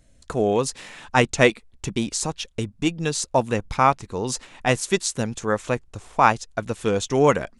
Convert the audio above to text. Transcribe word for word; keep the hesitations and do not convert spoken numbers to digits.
cause I take to be such a bigness of their particles as fits them to reflect the flight of the first order.